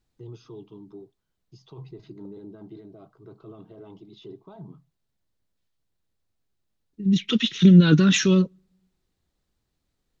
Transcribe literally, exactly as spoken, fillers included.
demiş olduğum bu distopya filmlerinden birinde aklında kalan herhangi bir içerik var mı? Distopik filmlerden şu an